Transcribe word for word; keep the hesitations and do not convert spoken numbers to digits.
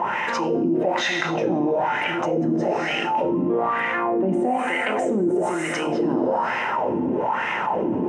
Infection control, and dental technique. They say that excellence is in the detail.